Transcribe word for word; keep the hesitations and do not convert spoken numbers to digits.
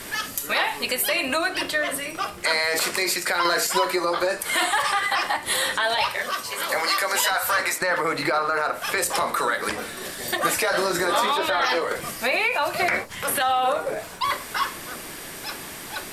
Yeah, you can stay in Newark, New Jersey. And she thinks she's kind of like Snooki a little bit. I like her. She's and when you come inside Frankie's neighborhood, you gotta learn how to fist pump correctly. Miss Catalina's gonna teach oh, us how to do it. Me? Okay. So.